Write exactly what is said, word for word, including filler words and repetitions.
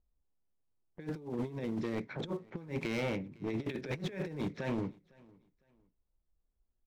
그래서 우리는 이제 가족분에게 얘기를 또 해줘야 되는 입장이